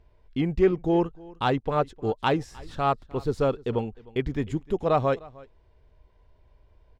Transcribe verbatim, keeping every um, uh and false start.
Intel core I পাঁচ ও I সাত processor এবং এটিতে যুক্ত করা হয়